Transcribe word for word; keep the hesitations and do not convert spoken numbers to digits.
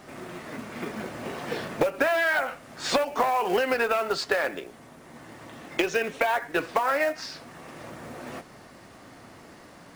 But their so-called limited understanding is in fact defiance